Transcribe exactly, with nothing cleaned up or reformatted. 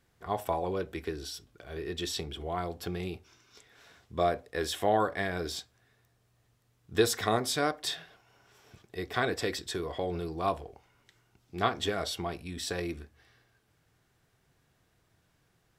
I'll follow it because it just seems wild to me. But as far as this concept, it kind of takes it to a whole new level. Not just might you save